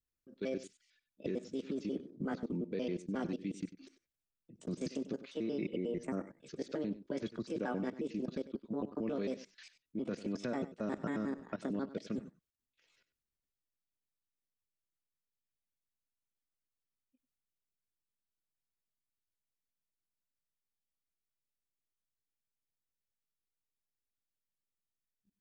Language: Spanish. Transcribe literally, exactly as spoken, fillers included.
Entonces es difícil, más un bebé es más difícil. Entonces siento que esa, esto también puede ser considerado una crisis, no sé tú cómo, cómo lo ves, mientras que no se adapta a, a esa nueva persona.